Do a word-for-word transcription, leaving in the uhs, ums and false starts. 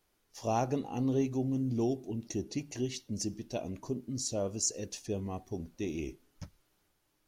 Fragen, Anregungen, Lob und Kritik richten Sie bitte an kundenservice at firma punkt de.